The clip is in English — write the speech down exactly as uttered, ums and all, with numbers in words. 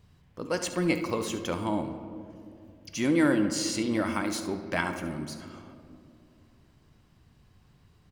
But let's bring it closer to home. Junior and senior high school bathrooms